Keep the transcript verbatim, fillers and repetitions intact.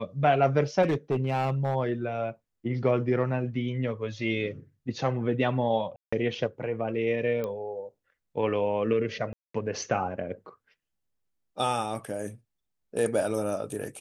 Beh, l'avversario otteniamo il, il gol di Ronaldinho, così diciamo vediamo se riesce a prevalere o, o lo, lo riusciamo a podestare, ecco. Ah, ok. E beh, allora direi che